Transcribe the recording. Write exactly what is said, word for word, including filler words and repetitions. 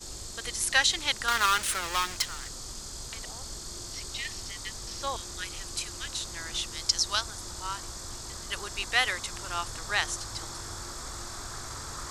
But the discussion had gone on for a long time, and all suggested that the soul might have too much nourishment as well as the body, and that it would be better to put off the rest until